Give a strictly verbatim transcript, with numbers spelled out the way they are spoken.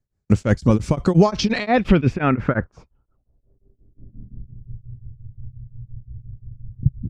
effects, motherfucker. Watch an ad for the sound effects.